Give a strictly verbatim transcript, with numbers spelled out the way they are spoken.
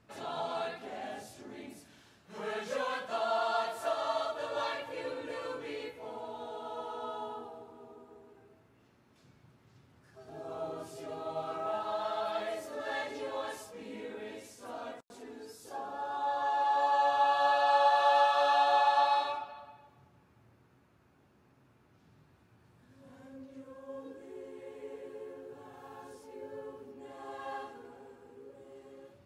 Darkest dreams, purge your thoughts of the life you knew before. Close your eyes, let your spirit start to soar. And you'll live as you've never lived